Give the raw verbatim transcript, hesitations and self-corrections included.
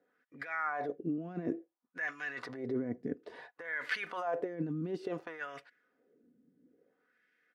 God wanted that money to be directed. There are people out there in the mission field